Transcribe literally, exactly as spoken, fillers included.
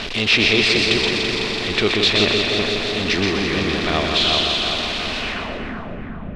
And she hastened to him, and took his hand, and drew him into the palace.